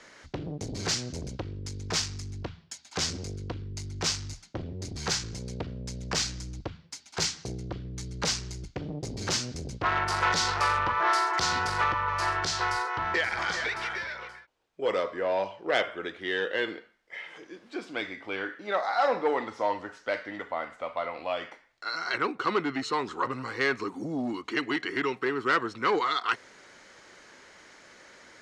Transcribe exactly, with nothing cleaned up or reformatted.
What up, y'all? Rap Critic here, and just to make it clear, you know, I don't go into songs expecting to find stuff I don't like. I don't come into these songs rubbing my hands like, ooh, I can't wait to hit on famous rappers. No, I... I...